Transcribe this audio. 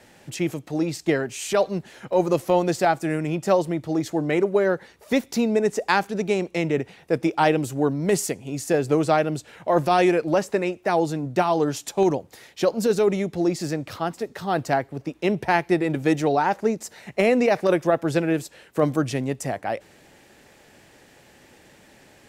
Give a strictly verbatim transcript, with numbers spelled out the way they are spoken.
Chief of Police Garrett Shelton over the phone this afternoon. He tells me police were made aware fifteen minutes after the game ended that the items were missing. He says those items are valued at less than eight thousand dollars total. Shelton says O D U police is in constant contact with the impacted individual athletes and the athletic representatives from Virginia Tech. I